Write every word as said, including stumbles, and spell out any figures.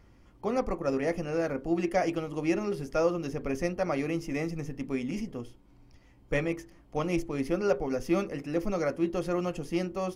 con la Procuraduría General de la República y con los gobiernos de los estados donde se presenta mayor incidencia en este tipo de ilícitos. Pemex pone a disposición de la población el teléfono gratuito cero uno ochocientos,